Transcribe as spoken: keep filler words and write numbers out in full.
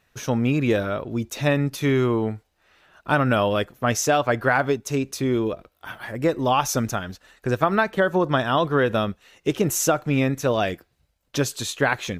social media, we tend to, I don't know, like myself, I gravitate to, I get lost sometimes because if I'm not careful with my algorithm, it can suck me into like just distraction.